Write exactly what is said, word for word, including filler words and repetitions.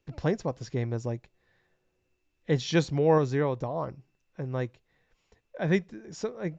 complaints about this game is like it's just more Zero Dawn, and like I think so like